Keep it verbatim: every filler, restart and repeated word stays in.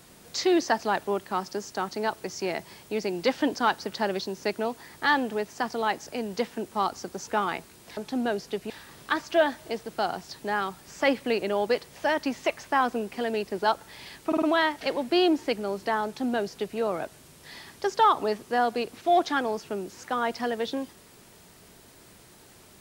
Two satellite broadcasters starting up this year, using different types of television signal and with satellites in different parts of the sky. And to most of you, Astra is the first, now safely in orbit, thirty-six thousand kilometres up, from where it will beam signals down to most of Europe. To start with, there'll be four channels from Sky Television,